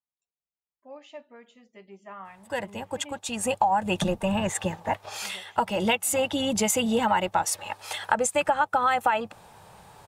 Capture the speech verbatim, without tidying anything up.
करते हैं, कुछ कुछ चीज़ें और देख लेते हैं इसके अंदर। ओके, लेट्स से कि जैसे ये हमारे पास में है। अब इसने कहा कहाँ है फाइल,